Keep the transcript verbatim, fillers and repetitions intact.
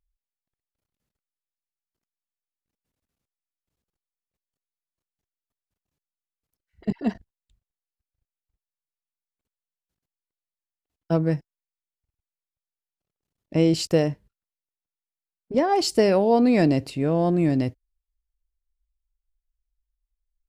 Tabii. E işte. Ya işte o onu yönetiyor, o onu yönet.